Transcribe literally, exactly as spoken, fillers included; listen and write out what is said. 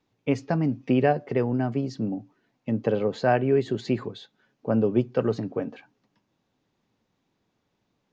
Esta mentira creó un abismo entre Rosario y sus hijos cuando Víctor los encuentra.